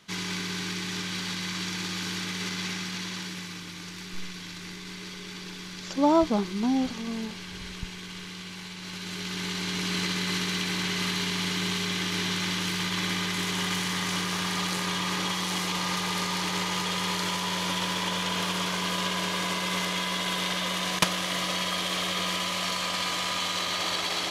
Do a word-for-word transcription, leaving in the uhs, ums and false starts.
Слава Мерлоу.